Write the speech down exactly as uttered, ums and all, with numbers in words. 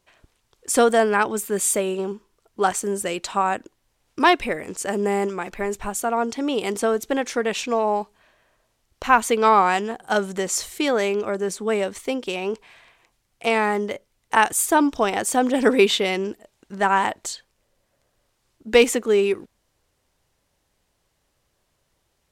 So then that was the same lessons they taught my parents, and then my parents passed that on to me. And so it's been a traditional passing on of this feeling or this way of thinking. And at some point, at some generation, that basically